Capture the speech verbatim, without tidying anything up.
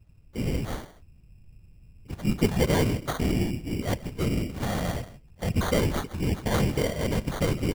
If, if you could head over to the episode, uh, episode, if you find uh, an episode